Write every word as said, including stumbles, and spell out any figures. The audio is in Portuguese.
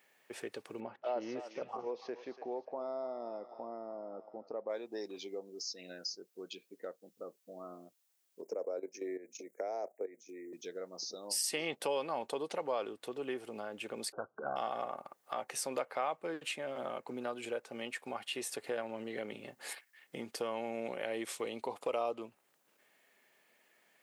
Foi feita por uma artista. Ah, sim, você ficou com, a, com, a, com o trabalho deles, digamos assim, né? Você pôde ficar com, com a, o trabalho de, de capa e de diagramação. Sim, to, não, todo o trabalho, todo o livro, né? Digamos que a, a questão da capa eu tinha combinado diretamente com uma artista que é uma amiga minha. Então, aí foi incorporado